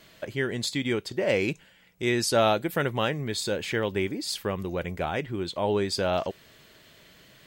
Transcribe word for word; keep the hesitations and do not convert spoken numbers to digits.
Here in studio today is a good friend of mine, Miss uh, Cheryl Davies from The Wedding Guide, who is always uh,